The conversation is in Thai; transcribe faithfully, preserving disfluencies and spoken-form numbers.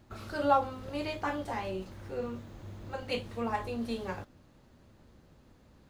คือเราไม่ได้ตั้งใจคือมันติดธุระจริงๆอ่ะ